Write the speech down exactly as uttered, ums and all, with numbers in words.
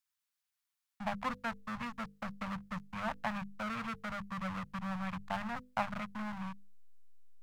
Va cursar estudis d'especialització en Història i Literatura Llatinoamericana al Regne Unit.